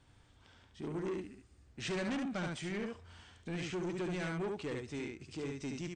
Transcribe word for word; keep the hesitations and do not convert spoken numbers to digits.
Si vous voulez, j'ai la même peinture, je vais vous donner un mot qui a été, qui a été dit